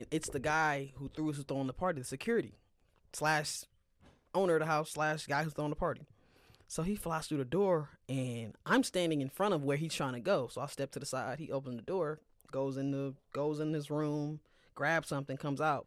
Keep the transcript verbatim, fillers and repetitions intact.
It's the guy who threw who's throwing the party, the security slash owner of the house slash guy who's throwing the party. So he flies through the door, and I'm standing in front of where he's trying to go. So I step to the side. He opens the door, goes in the goes in his room, grabs something, comes out.